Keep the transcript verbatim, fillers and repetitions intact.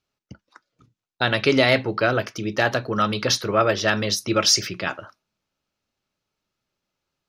En aquella època l'activitat econòmica es trobava ja més diversificada.